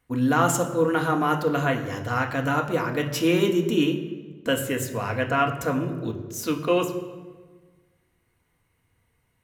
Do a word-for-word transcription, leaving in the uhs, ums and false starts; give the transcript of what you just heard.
उल्लासपूर्णः मातुलः यदा कदापि आगच्छेदिति तस्य स्वागतार्थम् उत्सुकोऽस्मि।